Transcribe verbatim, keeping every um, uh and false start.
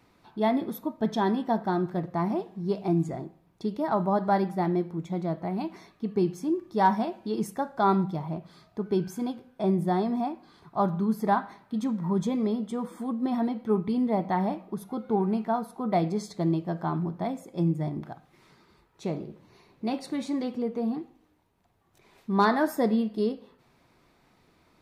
यानी उसको पचाने का काम करता है ये एंजाइम, ठीक है। और बहुत बार एग्जाम में पूछा जाता है कि पेप्सिन क्या है, ये इसका काम क्या है। तो पेप्सिन एक एंजाइम है। और दूसरा कि जो भोजन में, जो फूड में हमें प्रोटीन रहता है उसको तोड़ने का, उसको डाइजेस्ट करने का काम होता है इस एंजाइम का। चलिए नेक्स्ट क्वेश्चन देख लेते हैं। मानव शरीर के